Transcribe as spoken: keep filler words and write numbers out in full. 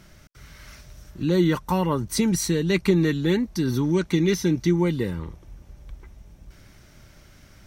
La yeqqar d timsal akken llant d wakken i tent-iwala.